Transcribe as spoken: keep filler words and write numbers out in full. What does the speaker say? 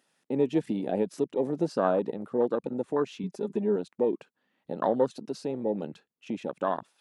In a jiffy, I had slipped over the side and curled up in the fore sheets of the nearest boat, and almost at the same moment, she shoved off.